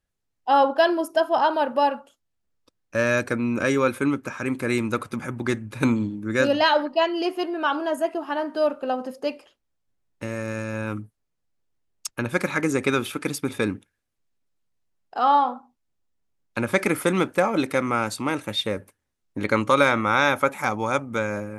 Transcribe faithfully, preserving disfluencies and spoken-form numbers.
اه، وكان مصطفى قمر برضه. آه كان ايوه الفيلم بتاع حريم كريم ده كنت بحبه جدا بجد. لا، وكان ليه فيلم مع منى زكي وحنان ترك لو تفتكر. آه انا فاكر حاجه زي كده، مش فاكر اسم الفيلم. اه. انا فاكر الفيلم بتاعه اللي كان مع سمية الخشاب، اللي كان طالع معاه فتحي ابو وهاب.